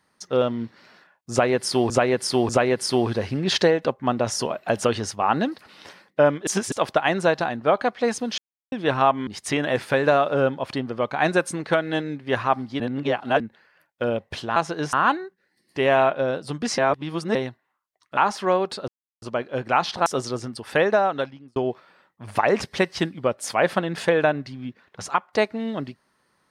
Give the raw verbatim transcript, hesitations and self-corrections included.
ähm, sei jetzt so, sei jetzt so, sei jetzt so dahingestellt, ob man das so als solches wahrnimmt. Ähm, es ist auf der einen Seite ein Worker-Placement-Spiel. Wir haben nicht zehn, elf Felder, ähm, auf denen wir Worker einsetzen können. Wir haben jeden anderen äh, Blase ist an, der äh, so ein bisschen, ja, wie wo sind die? Glass Road, also bei äh, Glasstraße, also da sind so Felder und da liegen so Waldplättchen über zwei von den Feldern, die das abdecken und die